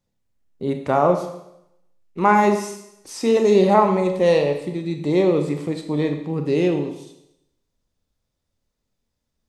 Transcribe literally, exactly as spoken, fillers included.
e tal. Mas se ele realmente é filho de Deus e foi escolhido por Deus,